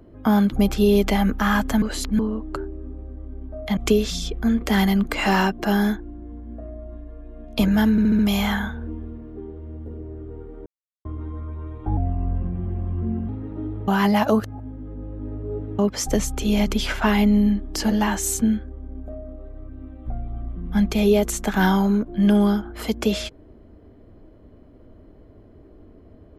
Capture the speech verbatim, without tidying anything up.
Und mit jedem Atemzug in dich und deinen Körper immer mehr. Wo alle auch glaubst es dir, dich fallen zu lassen und dir jetzt Raum nur für dich.